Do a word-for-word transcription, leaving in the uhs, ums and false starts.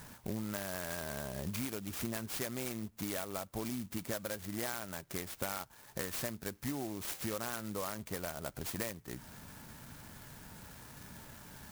un eh, giro di finanziamenti alla politica brasiliana che sta eh, sempre più sfiorando anche la, la Presidente.